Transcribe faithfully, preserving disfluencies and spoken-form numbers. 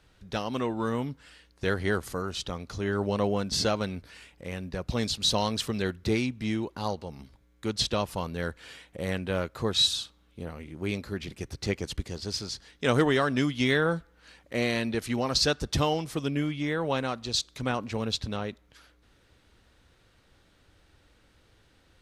Domino Room, they're here first on Clear one oh one point seven and uh, playing some songs from their debut album. Good stuff on there. And, uh, of course, you know, we encourage you to get the tickets because this is, you know, here we are, new year. And if you want to set the tone for the new year, why not just come out and join us tonight?